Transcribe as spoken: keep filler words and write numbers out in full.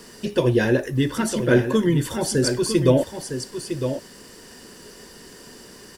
territoriale des principales communes françaises possédant